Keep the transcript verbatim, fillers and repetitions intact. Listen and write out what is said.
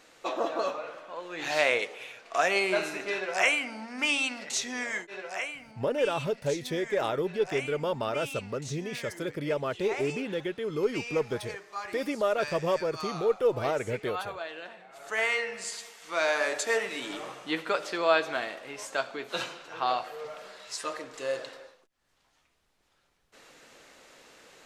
Holy hey, I didn't, I didn't mean to. મને રાહત થઈ છે કે આરોગ્ય કેન્દ્રમાં મારા સંબંધીની શસ્ત્રક્રિયા માટે એબી નેગેટિવ લોહી ઉપલબ્ધ છે. તેથી મારા ખભા પરથી મોટો ભાર ઘટ્યો છે. Friends for eternity. You've got two eyes, mate. He's stuck with half. He's fucking dead.